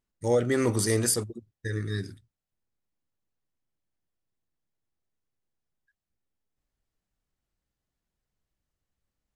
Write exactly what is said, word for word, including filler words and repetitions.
هو منه جزئين لسه الجزء الثاني نازل.